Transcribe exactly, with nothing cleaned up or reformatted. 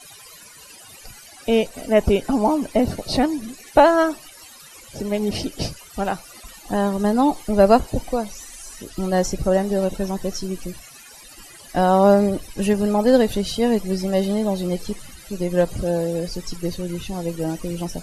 Et la télécommande, elle fonctionne pas. C'est magnifique. Voilà. Alors maintenant, on va voir pourquoi on a ces problèmes de représentativité. Alors, euh, je vais vous demander de réfléchir et de vous imaginer dans une équipe qui développe euh, ce type de solution avec de l'intelligence artificielle.